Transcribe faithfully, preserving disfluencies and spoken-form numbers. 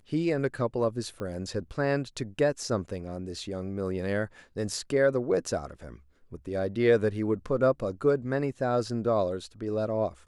He and a couple of his friends had planned to get something on this young millionaire, then scare the wits out of him, with the idea that he would put up a good many thousand dollars to be let off.